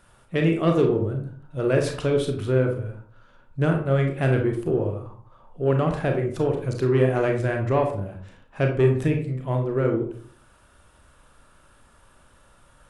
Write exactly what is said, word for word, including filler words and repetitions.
Any other woman, a less close observer, not knowing Anna before, or not having thought as Darya Alexandrovna had been thinking on the road,